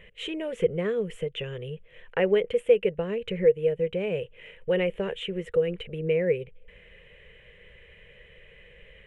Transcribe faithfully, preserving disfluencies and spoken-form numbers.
"She knows it now," said Johnny. "I went to say goodbye to her the other day, when I thought she was going to be married.